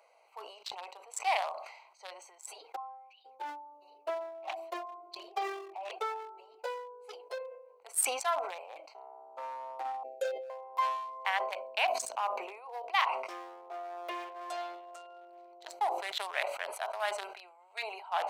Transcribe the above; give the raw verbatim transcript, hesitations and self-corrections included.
for each note of the scale. So this is C, D, E, F, G, A, B, C. The C's are red, and the F's are blue or black. Just for visual reference, otherwise it would be really hard